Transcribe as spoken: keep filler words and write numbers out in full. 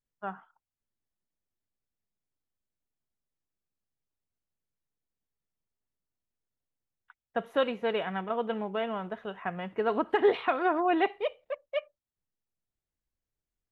صح. طب سوري سوري، انا باخد الموبايل وانا داخله الحمام كده، بطل الحمام ولا إيه؟